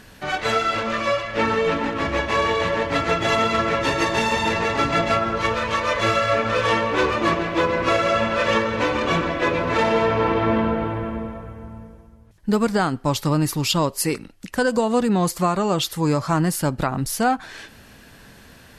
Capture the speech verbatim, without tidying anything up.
Dobar dan, poštovani slušaoci. Kada govorimo o stvaralaštvu Johanesa Brahmsa,